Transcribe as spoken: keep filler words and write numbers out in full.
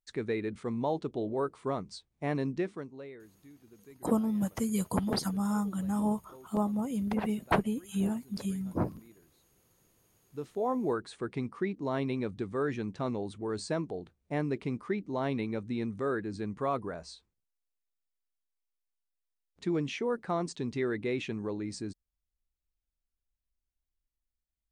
excavated from multiple work fronts and in different layers due to the bigger ko mu mategeko mpuzamahanga naho habamo imbibe kuri iyo ngingo. The formworks for concrete lining of diversion tunnels were assembled, and the concrete lining of the invert is in progress. To ensure constant irrigation releases,